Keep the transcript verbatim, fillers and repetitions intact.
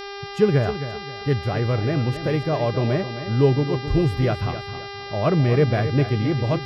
چڑ گیا کہ ڈرائیور نے مشترکہ آٹو میں لوگوں کو ٹھونس دیا تھا اور میرے بیٹھنے کے لیے بہت